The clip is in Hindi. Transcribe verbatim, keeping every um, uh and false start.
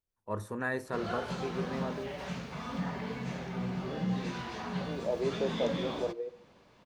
और सुना है इस साल बर्फ भी गिरने वाली है। जी, अभी तो सर्दियाँ चल रही हैं।